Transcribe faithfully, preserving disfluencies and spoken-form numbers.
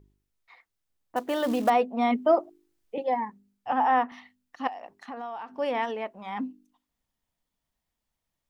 Tapi lebih baiknya itu iya, heeh, ka kalau aku ya lihatnya